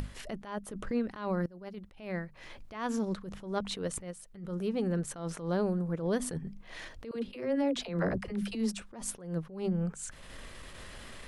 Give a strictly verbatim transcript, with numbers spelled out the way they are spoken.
At that supreme hour, the wedded pair, dazzled with voluptuousness and believing themselves alone, were to listen. They would hear in their chamber a confused rustling of wings.